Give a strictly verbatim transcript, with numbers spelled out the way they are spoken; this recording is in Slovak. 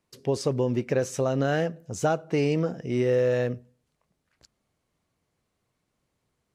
spôsobom vykreslené. Za tým je